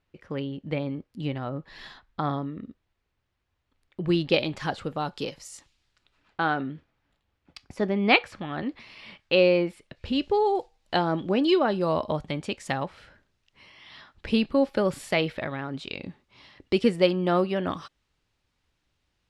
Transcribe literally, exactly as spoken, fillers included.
then, you know, um, we get in touch with our gifts. Um, so the next one is people, um, when you are your authentic self, people feel safe around you because they know you're not